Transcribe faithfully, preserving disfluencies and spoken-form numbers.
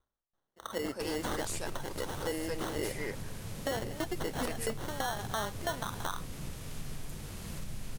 可以可以选择的分支。对，这个是在呃电脑上。